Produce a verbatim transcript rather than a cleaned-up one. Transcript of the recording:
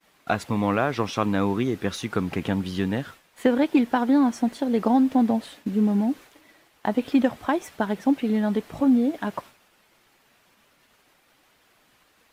À ce moment-là, Jean-Charles Naouri est perçu comme quelqu'un de visionnaire? C'est vrai qu'il parvient à sentir les grandes tendances du moment. Avec Leader Price, par exemple, il est l'un des premiers à